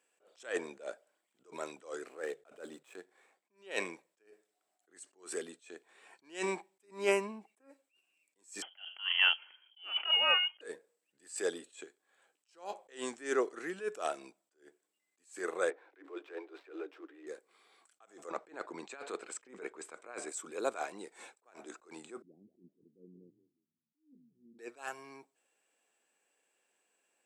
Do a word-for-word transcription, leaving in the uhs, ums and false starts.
«Accenda», domandò il re ad Alice. «Niente», rispose Alice. «Niente, niente?» insistette, disse Alice. «Ciò è invero rilevante», disse il re, rivolgendosi alla giuria. Avevano appena cominciato a trascrivere questa frase sulle lavagne quando il coniglio bianco intervenne. «Rilevante»,